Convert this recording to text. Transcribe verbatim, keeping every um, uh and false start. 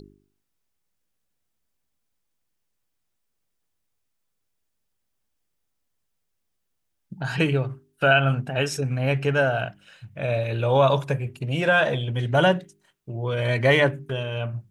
ايوه فعلا تحس ان هي كده، آه، اللي هو اختك الكبيره اللي من البلد وجايه